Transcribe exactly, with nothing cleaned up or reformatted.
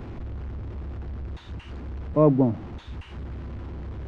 ọgbọ̀n